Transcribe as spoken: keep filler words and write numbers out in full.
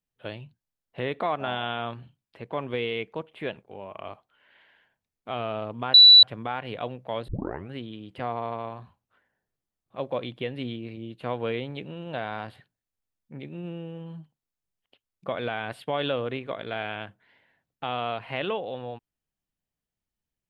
Đấy. Thế còn Ờ, à, thế còn về cốt truyện của uh, ba chấm ba thì ông có gì cho ông có ý kiến gì cho với những à, những gọi là spoiler đi, gọi là ờ, hé lộ